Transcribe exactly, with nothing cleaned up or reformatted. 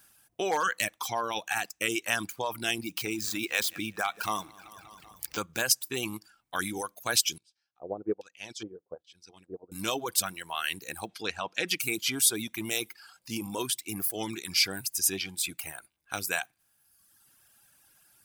or at carl at a m twelve ninety k z s b dot com. The best thing are your questions. I want to be able to answer your questions. I want to be able to know what's on your mind and hopefully help educate you so you can make the most informed insurance decisions you can. How's that?